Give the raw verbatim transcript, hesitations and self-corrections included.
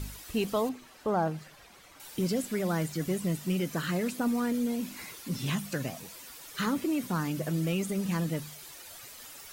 People love. You just realized your business needed to hire someone yesterday. How can you find amazing candidates